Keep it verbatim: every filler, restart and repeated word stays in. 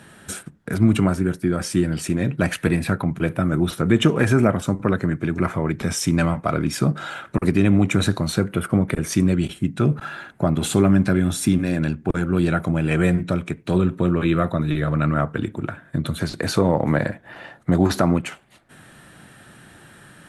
Es mucho más divertido así en el cine. La experiencia completa me gusta. De hecho, esa es la razón por la que mi película favorita es Cinema Paradiso, porque tiene mucho ese concepto. Es como que el cine viejito, cuando solamente había un cine en el pueblo y era como el evento al que todo el pueblo iba cuando llegaba una nueva película. Entonces, eso me, me gusta mucho.